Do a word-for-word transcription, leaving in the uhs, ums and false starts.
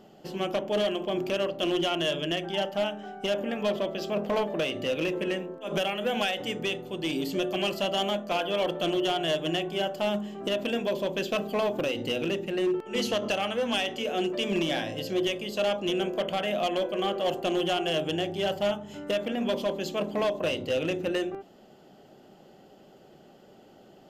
करिश्मा कपूर, अनुपम खेर और तनुजा ने अभिनय किया था। यह फिल्म बॉक्स ऑफिस पर फ्लॉप रही थी। अगली फिल्म बिरानवे में आई थी बेखुदी। इसमें कमल सदाना, काजोल और तनुजा ने अभिनय किया था। यह फिल्म बॉक्स ऑफिस पर फ्लॉप रही थी। अगली फिल्म उन्नीस सौ तिरानवे में आई थी अंतिम न्याय। इसमें जैकी श्रॉफ, नीलम कोठारी, आलोकनाथ और तनुजा ने अभिनय किया था। यह फिल्म बॉक्स ऑफिस पर फ्लॉप रही थी। अगली फिल्म